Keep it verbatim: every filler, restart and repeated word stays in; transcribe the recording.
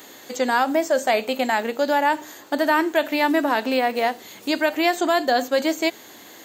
चुनाव में सोसाइटी के नागरिकों द्वारा मतदान प्रक्रिया में भाग लिया गया। ये प्रक्रिया सुबह दस बजे से